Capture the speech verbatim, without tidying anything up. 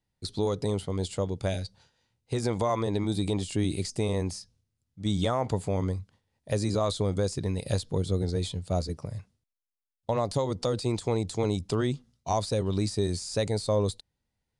explore themes from his troubled past. His involvement in the music industry extends beyond performing, as he's also invested in the esports organization Fosse Clan. On October thirteenth, twenty twenty-three, Offset released his second solo